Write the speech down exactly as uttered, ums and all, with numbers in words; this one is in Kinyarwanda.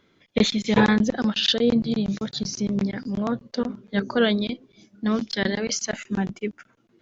yashyize hanze amashusho y'indirimbo Kizimyamwoto yakoranye na mubyara we Safi Madiba